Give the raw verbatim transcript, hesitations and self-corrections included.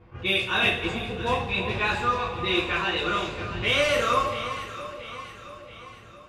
Que, a ver, es un cupón, en este caso, de caja de bronca, pero